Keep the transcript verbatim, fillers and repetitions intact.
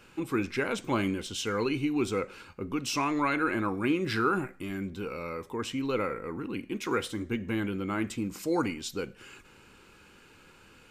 For his jazz playing necessarily, he was a, a good songwriter and arranger, and uh, of course he led a, a really interesting big band in the nineteen forties that